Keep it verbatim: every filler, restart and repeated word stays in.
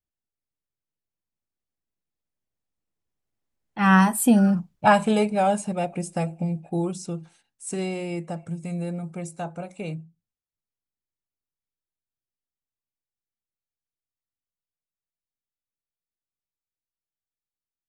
Ah, sim. Ah, que legal, você vai prestar concurso. Você está pretendendo prestar para quê?